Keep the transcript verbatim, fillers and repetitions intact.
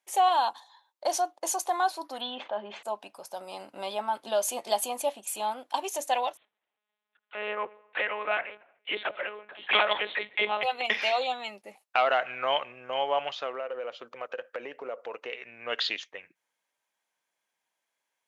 Esa, eso, esos temas futuristas, distópicos también me llaman, lo ci- la ciencia ficción. ¿Has visto Star Wars? Pero, pero Dani, esa pregunta, claro que sí. Obviamente, obviamente. Ahora, no, no vamos a hablar de las últimas tres películas porque no existen.